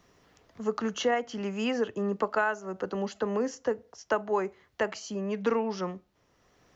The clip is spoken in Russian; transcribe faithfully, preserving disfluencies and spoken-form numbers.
выключай телевизор и не показывай потому что мы с тобой такси не дружим